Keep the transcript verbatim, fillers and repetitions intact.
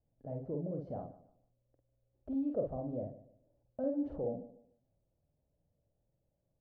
来做默想。第一个方面，恩宠